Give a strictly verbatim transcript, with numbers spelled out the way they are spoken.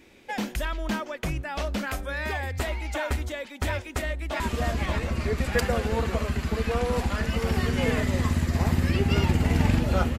Dame una vueltita otra vez. Shake it, shake it, shake it, shake it, shake it, shake it.